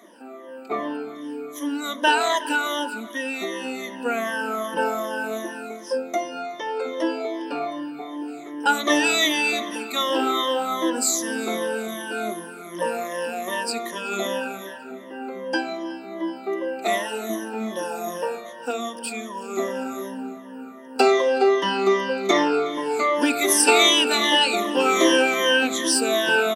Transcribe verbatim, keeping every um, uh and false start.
From the back of your big brown eyes, I knew you'd be gone as soon as you could, and I hoped you would. We could see that you weren't yourself.